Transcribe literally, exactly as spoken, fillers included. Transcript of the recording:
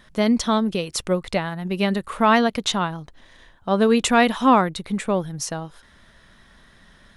Then Tom Gates broke down and began to cry like a child, although he tried hard to control himself.